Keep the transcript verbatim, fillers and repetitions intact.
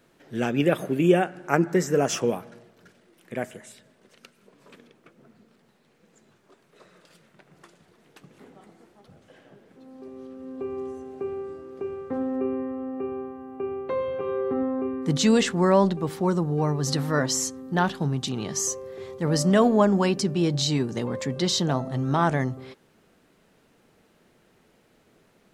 La vida judía antes de la Shoah. Gracias. The Jewish world before the war was diverse, not homogeneous. There was no one way to be a Jew. They were traditional and modern.